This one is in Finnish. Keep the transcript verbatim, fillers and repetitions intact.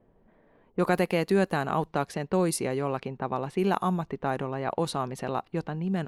joka tekee työtään auttaakseen toisia jollakin tavalla sillä ammattitaidolla ja osaamisella, jota nimenomaan